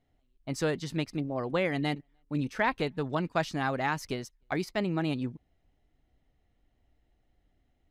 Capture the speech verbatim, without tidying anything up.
And so it just makes me more aware. And then when you track it, the one question I would ask is, are you spending money on you